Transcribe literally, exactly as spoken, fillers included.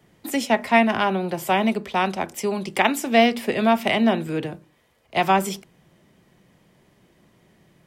Sicher keine Ahnung, dass seine geplante Aktion die ganze Welt für immer verändern würde. Er war sich